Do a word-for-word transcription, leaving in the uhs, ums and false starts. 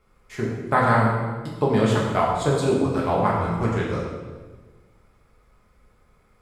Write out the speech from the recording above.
是大家都没有想到，甚至我的老板们会觉得